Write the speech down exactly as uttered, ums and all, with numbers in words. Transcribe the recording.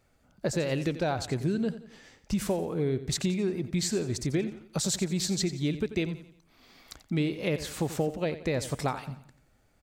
Altså alle dem, der skal vidne, de får øh, beskikket en bisidder, hvis de vil, og så skal vi sådan set hjælpe dem med at få forberedt deres forklaring.